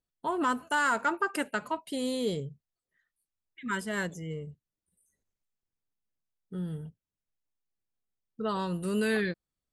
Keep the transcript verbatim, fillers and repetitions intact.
어, 맞다. 깜빡했다. 커피. 커피 마셔야지. 음. 그럼 눈을